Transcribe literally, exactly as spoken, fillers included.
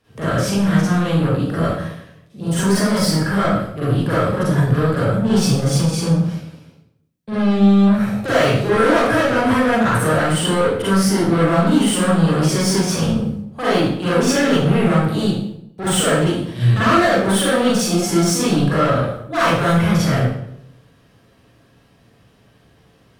的星盘上面有一个你出生的时刻有一个或者很多个逆行的星星。嗯，对，我如果客观判断法则来说，就是我容易说你有一些事情会有一些领域容易不顺利，然后那个不顺利其实是一个外观看起来